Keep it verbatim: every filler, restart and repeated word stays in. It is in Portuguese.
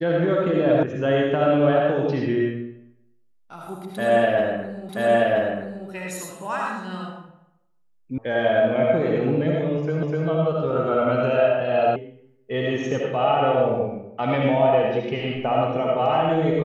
Já viu aquele app? Esse daí tá no Apple T V. A ruptura é, com, é, com o Harrison Ford? Não. É, não é com ele, eu não lembro, não sei, não sei o nome do ator agora, mas é, é, eles separam a memória de quem está no trabalho e